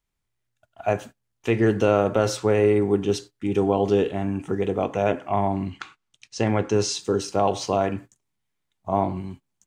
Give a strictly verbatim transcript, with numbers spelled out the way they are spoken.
I figured the best way would just be to weld it and forget about that. Um, same with this first valve slide. Um,